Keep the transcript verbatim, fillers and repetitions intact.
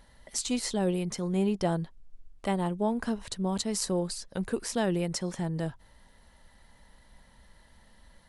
Stew slowly until nearly done. Then add one cup of tomato sauce and cook slowly until tender.